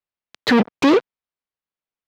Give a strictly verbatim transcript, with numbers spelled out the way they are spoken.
Tutti